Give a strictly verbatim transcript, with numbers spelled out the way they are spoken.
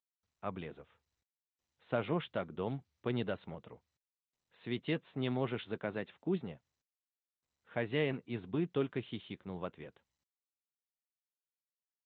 Облезов. Сожжешь так дом по недосмотру. Светец не можешь заказать в кузне? Хозяин избы только хихикнул в ответ.